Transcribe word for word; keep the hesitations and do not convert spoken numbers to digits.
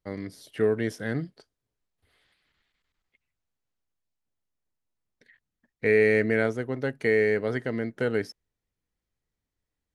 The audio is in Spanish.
Journey's End. Eh, mira, haz de cuenta que básicamente la